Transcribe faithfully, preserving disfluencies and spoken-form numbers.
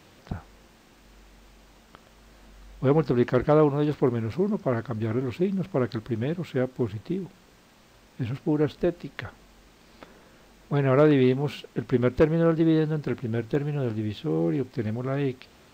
Voy a multiplicar cada uno de ellos por menos uno para cambiar los signos, para que el primero sea positivo. Eso es pura estética. Bueno, ahora dividimos el primer término del dividendo entre el primer término del divisor y obtenemos la x.